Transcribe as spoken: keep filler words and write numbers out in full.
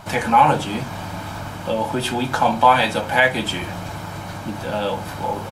technology, uh, which we combine the package with, uh,